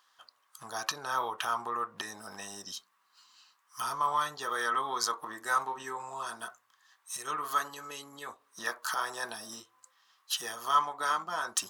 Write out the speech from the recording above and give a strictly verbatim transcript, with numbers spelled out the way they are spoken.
ng'ate naawe otambula odda eno n'eri. Maama Wanjaba yalowooza ku bigambo by'omwana era oluvannyuma ennyo yakkaanya naye. Kyeyava amugamba nti